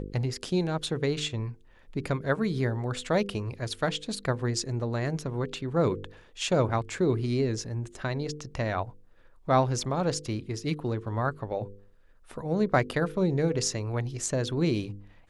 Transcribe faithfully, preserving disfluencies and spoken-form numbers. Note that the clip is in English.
and his keen observation become every year more striking as fresh discoveries in the lands of which he wrote show how true he is in the tiniest detail, while his modesty is equally remarkable, for only by carefully noticing when he says we,